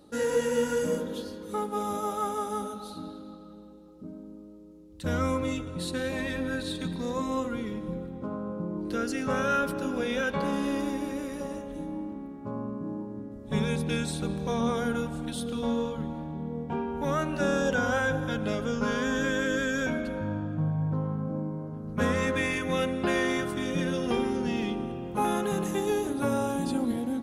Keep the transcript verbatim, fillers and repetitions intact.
Tell me, save us your glory. Does he laugh the way I did? Is this a part of your story? One that I had never lived. Maybe one day you feel lonely, and in his eyes you'll get a